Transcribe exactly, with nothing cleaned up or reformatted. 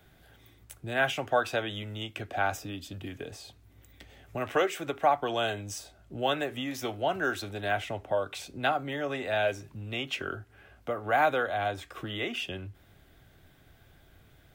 The national parks have a unique capacity to do this. When approached with the proper lens, one that views the wonders of the national parks not merely as nature, but rather as creation,